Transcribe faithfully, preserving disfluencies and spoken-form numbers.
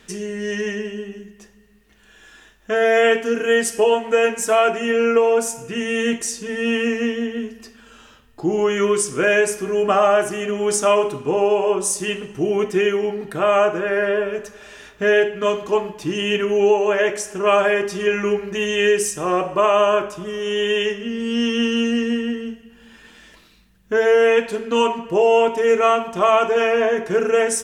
Et, et respondens ad illos dixit, cuius vestrum asinus aut vos in puteum cadet, et non continuo extra et illum dies abbati. Et non poterant adec res